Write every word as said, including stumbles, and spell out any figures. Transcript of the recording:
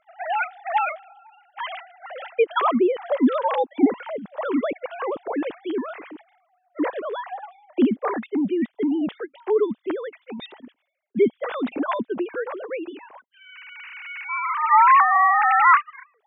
It's obvious that no halt in its head sounds like the California sea run. Nevertheless, these barks induce the need for total seal extinction. This sound can also be heard on the radio.